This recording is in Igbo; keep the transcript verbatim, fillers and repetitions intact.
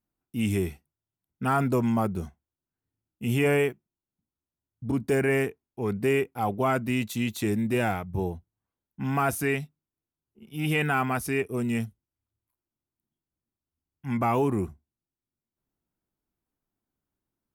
ìhè na ndụ mmadụ. Ihe butere ụdị àgwà dị iche iche ndị a bụ mmasị, ihe na-amasị onye, mba uru.